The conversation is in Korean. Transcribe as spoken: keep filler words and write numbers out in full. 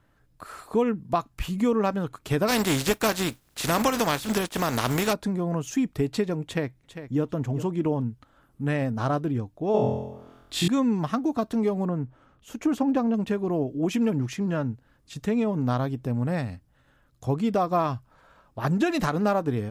그걸 막 비교를 하면서 게다가 이제 이제까지 지난번에도 말씀드렸지만 남미 같은 경우는 수입 대체 정책이었던 종속이론의 나라들이었고 지금 한국 같은 경우는 수출 성장 정책으로 오십 년, 육십 년 지탱해온 나라이기 때문에 거기다가 완전히 다른 나라들이에요.